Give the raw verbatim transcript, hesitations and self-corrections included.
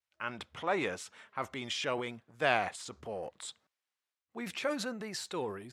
and players have been showing their support. We've chosen these stories